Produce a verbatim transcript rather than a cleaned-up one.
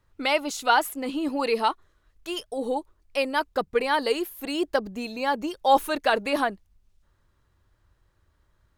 ਮੈਂ ਵਿਸ਼ਵਾਸ ਨਹੀਂ ਹੋ ਰਿਹਾ ਕੀ ਉਹ ਇਨ੍ਹਾਂ ਕੱਪੜਿਆਂ ਲਈ ਫ੍ਰੀ ਤਬਦੀਲੀਆਂ ਦੀ ਔਫ਼ਰ ਕਰਦੇ ਹਨ।